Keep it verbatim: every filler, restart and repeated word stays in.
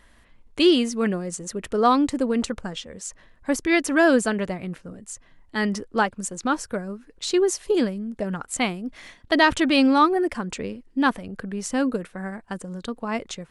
These were noises which belonged to the winter pleasures. Her spirits rose under their influence, and, like Missus Musgrove, she was feeling, though not saying, that after being long in the country, nothing could be so good for her as a little quiet cheerfulness.